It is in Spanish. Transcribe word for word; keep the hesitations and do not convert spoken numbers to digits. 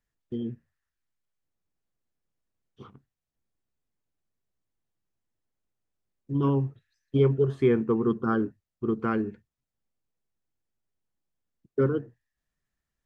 Sí. No, cien por ciento brutal, brutal.